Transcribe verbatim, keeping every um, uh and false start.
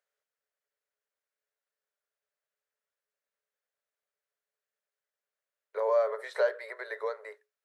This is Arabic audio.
اللي هو مفيش لعيب بيجيب الاجوان دي.